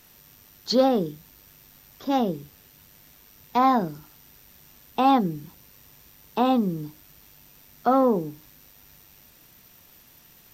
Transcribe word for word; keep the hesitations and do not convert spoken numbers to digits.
J, K, L, M, N, O.